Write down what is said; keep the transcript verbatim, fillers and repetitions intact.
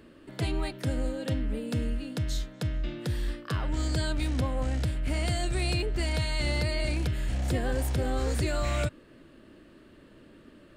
thing we couldn't reach. I will love you more every day. Just close your